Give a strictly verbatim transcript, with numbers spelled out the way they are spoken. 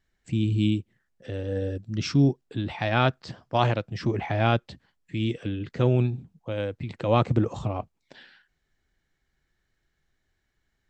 فيه نشوء الحياة، ظاهرة نشوء الحياة في الكون وفي الكواكب الأخرى.